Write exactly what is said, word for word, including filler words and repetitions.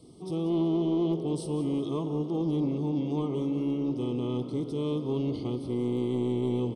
تنقص الأرض منهم وعندنا كتاب حفيظ